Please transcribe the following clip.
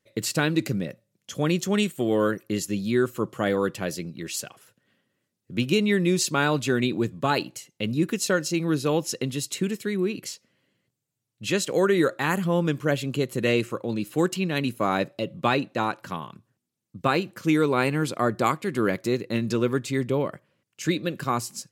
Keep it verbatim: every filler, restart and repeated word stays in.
It's time to commit. twenty twenty-four is the year for prioritizing yourself. Begin your new smile journey with Byte, and you could start seeing results in just two to three weeks. Just order your at-home impression kit today for only fourteen ninety-five at byte dot com. Byte clear liners are doctor-directed and delivered to your door. Treatment costs